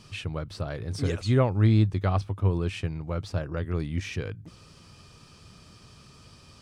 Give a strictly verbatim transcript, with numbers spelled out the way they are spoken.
website. And so yes. if you don't read the Gospel Coalition website regularly, you should.